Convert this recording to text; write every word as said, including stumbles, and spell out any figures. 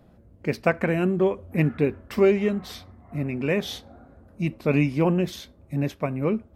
que está creando entre trillions en inglés y trillones en español.